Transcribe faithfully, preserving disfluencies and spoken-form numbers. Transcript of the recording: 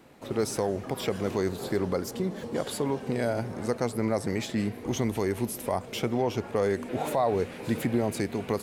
które są potrzebne w województwie lubelskim i absolutnie za każdym razem, jeśli Urząd Województwa przedłoży projekt uchwały likwidującej tą placówkę,